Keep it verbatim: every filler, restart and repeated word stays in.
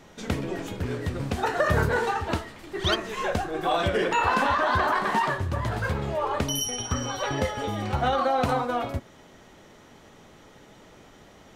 분도 오고 싶은데요? 아, 네. 다음, 다음, 다음, 다음.